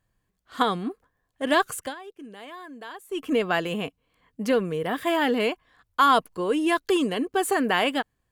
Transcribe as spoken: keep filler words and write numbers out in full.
ہم رقص کا ایک نیا انداز سیکھنے والے ہیں جو میرا خیال ہے آپ کو یقیناً پسند آئے گا۔